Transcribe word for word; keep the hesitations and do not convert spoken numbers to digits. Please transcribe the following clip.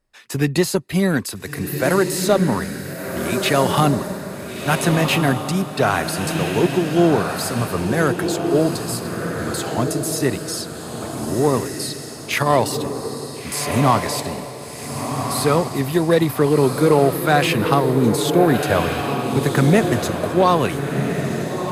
to the disappearance of the Confederate submarine, the H L Hunley, not to mention our deep dives into the local lore of some of America's oldest and most haunted cities, like New Orleans, Charleston, and Saint Augustine. So, if you're ready for a little good old-fashioned Halloween storytelling with a commitment to quality,